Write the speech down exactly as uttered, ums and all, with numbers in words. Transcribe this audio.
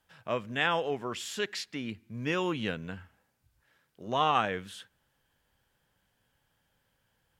of now over sixty million lives